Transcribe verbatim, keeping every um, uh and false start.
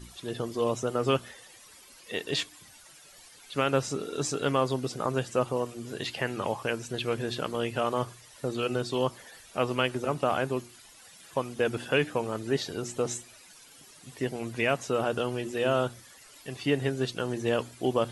nicht und sowas sind. Also ich ich meine, das ist immer so ein bisschen Ansichtssache und ich kenne auch jetzt nicht wirklich Amerikaner persönlich so. Also mein gesamter Eindruck von der Bevölkerung an sich ist, dass deren Werte halt irgendwie sehr, in vielen Hinsichten irgendwie sehr oberflächlich